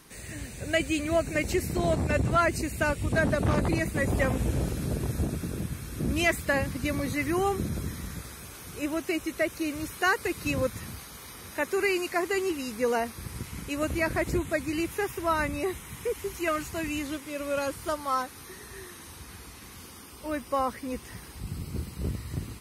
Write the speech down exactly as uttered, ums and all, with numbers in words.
на денек, на часок, на два часа куда-то по окрестностям места, где мы живем. И вот эти такие места, такие вот, которые я никогда не видела. И вот я хочу поделиться с вами тем, что вижу первый раз сама. Ой, пахнет.